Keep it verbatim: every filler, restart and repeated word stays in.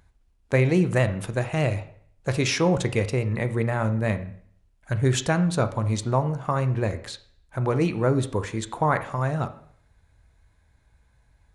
They leave then for the hare, that is sure to get in every now and then, and who stands up on his long hind legs and will eat rose bushes quite high up.